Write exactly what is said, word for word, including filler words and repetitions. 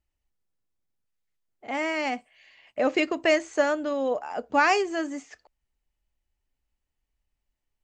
É, eu fico pensando ah, quais as